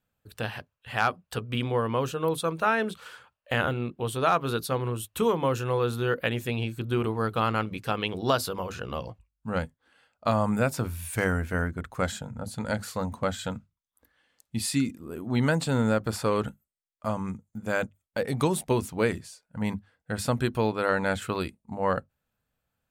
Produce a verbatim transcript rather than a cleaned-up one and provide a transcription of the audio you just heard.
to ha- have to be more emotional sometimes. And also the opposite, someone who's too emotional, is there anything he could do to work on on becoming less emotional? Right. Um, that's a very, very good question. That's an excellent question. You see, we mentioned in the episode um, that it goes both ways. I mean, there are some people that are naturally more